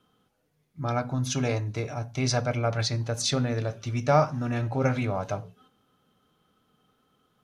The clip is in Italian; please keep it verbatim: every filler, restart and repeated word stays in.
Ma la consulente, attesa per la presentazione dell'attività, non è ancora arrivata.